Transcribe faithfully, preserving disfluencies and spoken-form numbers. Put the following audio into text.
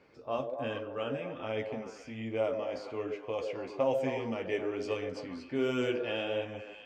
Up and running, I can see that my storage cluster is healthy, my data resiliency is good, and